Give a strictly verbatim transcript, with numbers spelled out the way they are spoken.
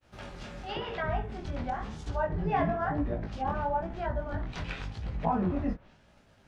Hey, nice, Cecilia. What's the other one? Yeah, what is the other one? Wow, look at this.